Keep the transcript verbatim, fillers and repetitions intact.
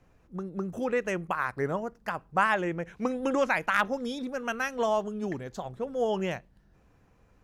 มึงมึงพูดได้เต็มปากเลยเนาะว่ากลับบ้านเลยไหมมึงมึงดูสายตาพวกนี้ที่มันมานั่งรอมึงอยู่เนี่ยสองชั่วโมงเนี่ย